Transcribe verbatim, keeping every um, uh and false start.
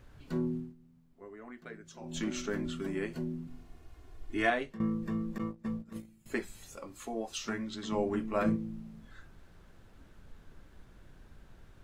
where we only play the top two strings for the E. The A, fifth and fourth strings is all we play.